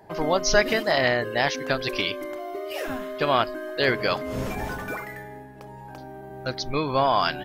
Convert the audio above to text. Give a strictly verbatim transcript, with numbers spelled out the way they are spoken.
For one second, and Nash becomes a key. Come on, there we go. Let's move on.